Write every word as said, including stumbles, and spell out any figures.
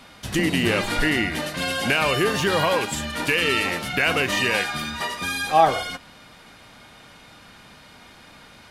D D F P. Now here's your host, Dave Dameshek. All right.